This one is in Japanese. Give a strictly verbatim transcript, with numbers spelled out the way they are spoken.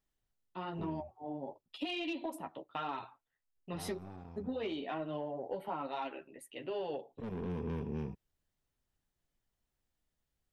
あうん。の、経理補佐とかの仕事、すごああ。い、あの、オファーがあるんですけど、うんうんうんうん。